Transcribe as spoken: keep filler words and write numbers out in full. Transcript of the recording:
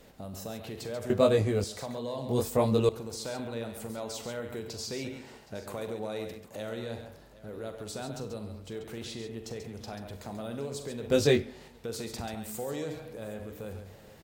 And thank you to everybody who has come along, both from the local assembly and from elsewhere. Good to see uh, quite a wide area uh, represented, and do appreciate you taking the time to come. And I know it's been a busy, busy time for you uh, with the